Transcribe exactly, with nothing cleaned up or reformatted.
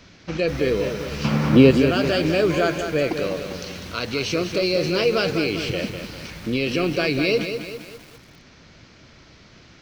Gdzie było? Nie zdradzaj męża twego, a dziesiąte jest najważniejsze. Nie żądaj wiedzy,